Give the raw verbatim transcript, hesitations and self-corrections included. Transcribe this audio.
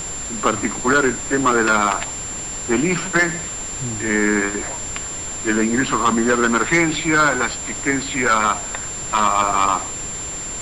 en particular el tema de la del I F E, eh, del ingreso familiar de emergencia, la asistencia a